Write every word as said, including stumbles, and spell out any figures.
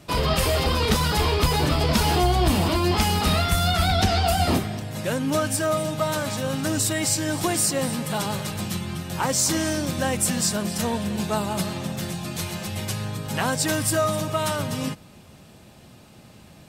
跟我走吧，这路随时会陷塌，还是来自伤痛吧。那就走吧，你。